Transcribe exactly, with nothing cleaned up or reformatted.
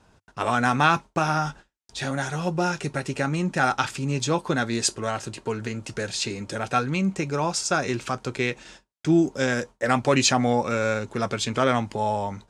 Aveva una mappa, cioè una roba che praticamente a, a fine gioco ne avevi esplorato tipo il venti per cento. Era talmente grossa, e il fatto che tu, eh, era un po', diciamo, eh, quella percentuale era un po'...